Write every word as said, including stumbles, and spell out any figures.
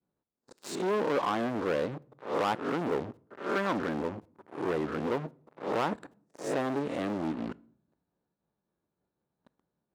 Steel or iron gray, flat brindle, brown brindle, gray brindle, black, sandy, and weedy.